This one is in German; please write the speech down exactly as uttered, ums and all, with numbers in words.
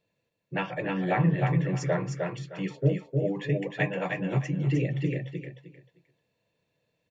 Nach einem langen Entwicklungsgang hat die Hochrobotik eine raffinierte Idee entwickelt.